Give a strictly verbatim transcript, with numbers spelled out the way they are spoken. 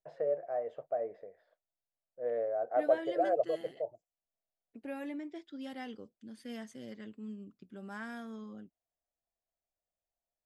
hacer a esos países? Eh, a, a cualquiera de los dos que Probablemente escojas. probablemente estudiar algo, no sé, hacer algún diplomado,